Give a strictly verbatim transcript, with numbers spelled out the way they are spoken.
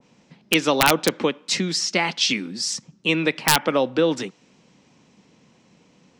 is allowed to put two statues in the Capitol building.